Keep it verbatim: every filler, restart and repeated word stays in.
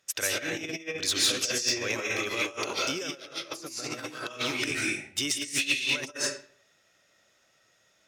Строение в результате военного переворота и действующей власти.